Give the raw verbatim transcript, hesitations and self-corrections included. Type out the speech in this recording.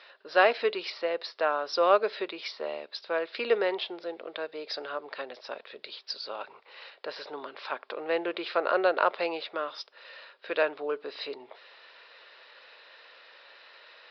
Sei für dich selbst da, sorge für dich selbst, weil viele Menschen sind unterwegs und haben keine Zeit für dich zu sorgen. Das ist nun mal ein Fakt. Und wenn du dich von anderen abhängig machst für dein Wohlbefinden,